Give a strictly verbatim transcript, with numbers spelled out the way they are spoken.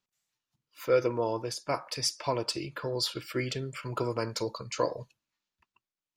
Furthermore, this Baptist polity calls for freedom from governmental control.